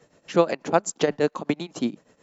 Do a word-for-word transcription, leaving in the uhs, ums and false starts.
and transgender community.